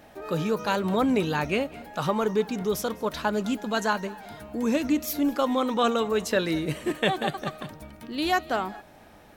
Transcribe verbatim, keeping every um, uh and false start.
कहियो काल मन नहीं लागे तो हमर बेटी दोसर कोठा में गीत बजा दे, उहे गीत सुन कर मन बहलबै छली। लिया तो